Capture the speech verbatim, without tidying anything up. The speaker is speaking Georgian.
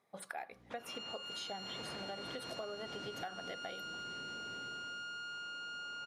ოსკარი, რაც ჰიპ-ჰოპის ჟანრის სიმღერისთვის ყველაზე დიდი წარმატება იყო.